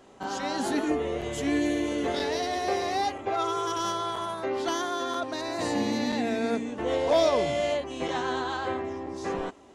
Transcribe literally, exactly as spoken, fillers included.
Jésus, tu régneras jamais. Oh!